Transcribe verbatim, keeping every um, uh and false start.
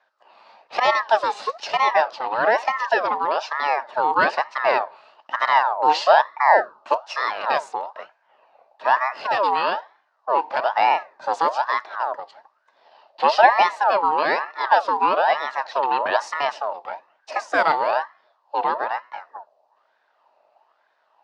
사장님께서 수치를 정보를 생지적으로 원하시기에 경고하셨지만 그들은 무시하고 부추해냈습니다. 결국 희동이는 올가방에 부서지게 되는 거죠. 도시락 말씀에 보면 입에서 노란이 삭히님이 말씀하십니다. 첫사랑을 잃어버렸다고.